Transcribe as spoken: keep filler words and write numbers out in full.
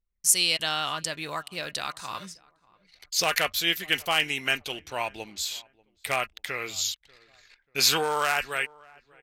see it uh, on W R K O dot com. Suck up, see if you can find the mental problems cut, because this is where we're at right